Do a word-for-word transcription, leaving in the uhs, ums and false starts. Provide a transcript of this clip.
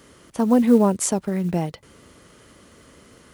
Someone who wants supper in bed.